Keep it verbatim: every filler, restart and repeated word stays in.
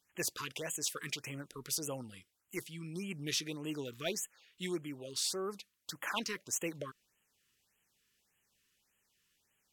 This podcast is for entertainment purposes only. If you need Michigan legal advice, you would be well served to contact the State Bar.